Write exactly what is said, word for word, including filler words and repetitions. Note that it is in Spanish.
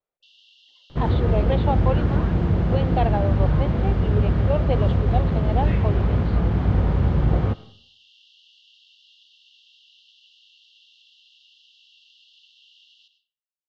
A su regreso a Colima, fue encargado docente y director del Hospital General Colimense.